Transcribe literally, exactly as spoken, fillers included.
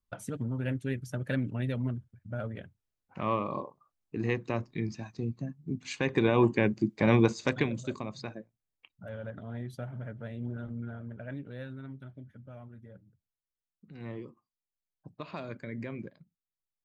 سيبك من هو بيغني تقول ايه، بس انا بتكلم الاغنيه دي عموما بحبها قوي يعني. اه، اللي هي بتاعت ساعتين مش فاكر أوي كانت الكلام، بس فاكر ايوه الموسيقى نفسها يعني. ايوه، لا الاغنيه دي بصراحه بحبها يعني، من, من, من الاغاني القليله اللي انا ممكن اكون بحبها عمرو دياب. أيوه، الصراحة كانت جامدة يعني.